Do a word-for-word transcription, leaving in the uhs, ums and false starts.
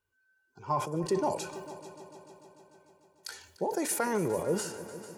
and half of them did not. What they found was